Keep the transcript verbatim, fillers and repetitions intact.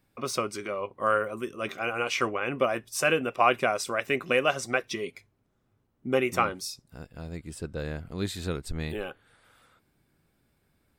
episodes ago, or like I'm not sure when, but I said it in the podcast where I think Layla has met Jake many times. I, I think you said that, yeah. At least you said it to me. Yeah.